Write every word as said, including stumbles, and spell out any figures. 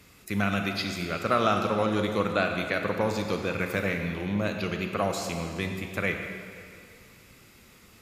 Settimana decisiva. Tra l'altro voglio ricordarvi che a proposito del referendum, giovedì prossimo, il ventitré